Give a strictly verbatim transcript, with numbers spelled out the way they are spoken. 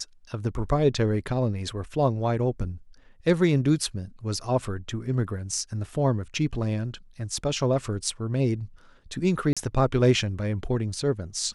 gates of the proprietary colonies were flung wide open. Every inducement was offered to immigrants in the form of cheap land, and special efforts were made to increase the population by importing servants.